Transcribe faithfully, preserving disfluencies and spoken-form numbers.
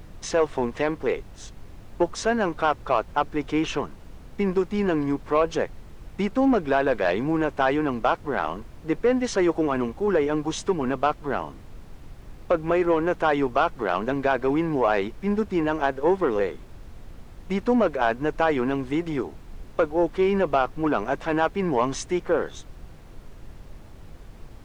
Cellphone templates. Buksan ang CapCut application. Pindutin ang New Project. Dito maglalagay muna tayo ng background, depende sa'yo kung anong kulay ang gusto mo na background. Pag mayroon na tayo background, ang gagawin mo ay pindutin ang Add Overlay. Dito mag-add na tayo ng video. Pag okay na back mo lang at hanapin mo ang stickers.